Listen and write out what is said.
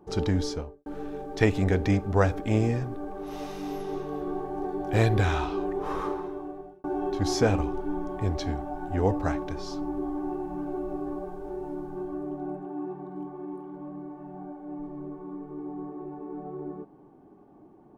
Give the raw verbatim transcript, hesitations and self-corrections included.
to do so. Taking a deep breath in and out to settle into your practice.